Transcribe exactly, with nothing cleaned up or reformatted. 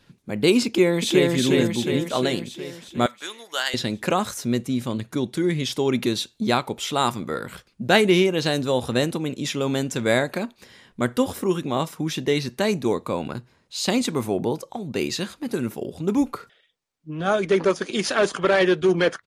Maar deze keer schreef Jeroen het boek niet alleen, maar bundelde hij zijn kracht met die van de cultuurhistoricus Jacob Slavenburg. Beide heren zijn het wel gewend om in isolement te werken, maar toch vroeg ik me af hoe ze deze tijd doorkomen. Zijn ze bijvoorbeeld al bezig met hun volgende boek? Nou, ik denk dat ik iets uitgebreider doe met